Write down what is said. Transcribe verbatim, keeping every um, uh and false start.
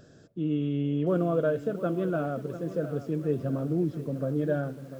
Y bueno, agradecer también la presencia del presidente de Yamalú y su compañera